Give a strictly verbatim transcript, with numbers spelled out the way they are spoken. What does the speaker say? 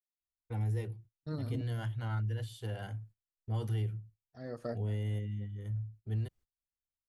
على مزاجه، امم. لكن احنا ما عندناش آه، مواد غيره. ايوه فاهم. وبالنسبة